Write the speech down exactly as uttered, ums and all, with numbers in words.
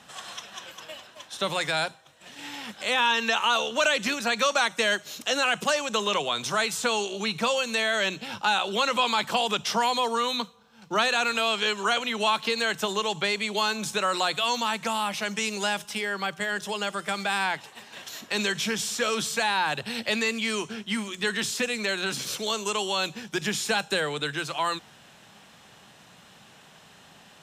Stuff like that. And uh, what I do is I go back there and then I play with the little ones, right? So we go in there and uh, one of them I call the trauma room, right? I don't know, if it, right when you walk in there, it's the little baby ones that are like, oh my gosh, I'm being left here. My parents will never come back. And they're just so sad. And then you, you, they're just sitting there. There's this one little one that just sat there with their just arms